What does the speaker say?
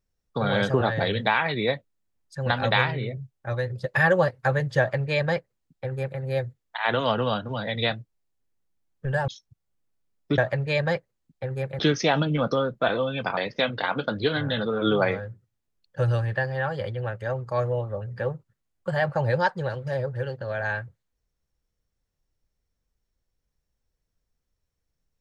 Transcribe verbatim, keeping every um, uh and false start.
xong Đúng rồi, rồi xong thu thập bảy rồi viên đá hay gì ấy, xong rồi năm viên đá hay gì ấy. Aven Aven à đúng rồi, Avenger Endgame ấy. Endgame Endgame À đúng rồi đúng rồi đúng rồi, Endgame. đúng không? Tôi Chờ Endgame ấy. Endgame End... chưa xem ấy, nhưng mà tôi tại tôi nghe bảo để xem cả mấy phần trước nên à, là tôi đúng lười. rồi. Thường thường thì ta hay nói vậy, nhưng mà kiểu ông coi vô rồi kiểu có thể ông không hiểu hết, nhưng mà ông có thể hiểu hiểu được từ gọi là